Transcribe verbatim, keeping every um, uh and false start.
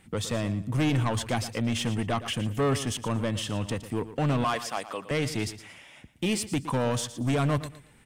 percent greenhouse gas emission reduction versus conventional jet fuel on a life cycle basis is because we are not